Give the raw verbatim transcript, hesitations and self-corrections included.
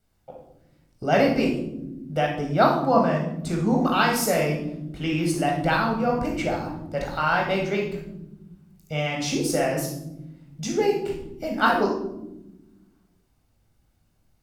Let it be that the young woman to whom I say, please let down your pitcher, that I may drink. And she says, drink, and I will